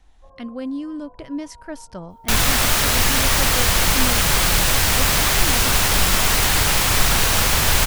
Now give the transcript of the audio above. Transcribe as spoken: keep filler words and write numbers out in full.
And when you looked at Miss Crystal and